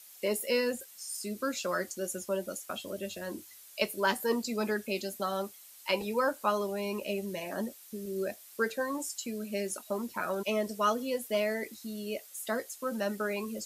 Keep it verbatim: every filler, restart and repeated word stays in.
This is super short. This is one of the special editions. It's less than two hundred pages long, and you are following a man who returns to his hometown, and while he is there, he starts remembering his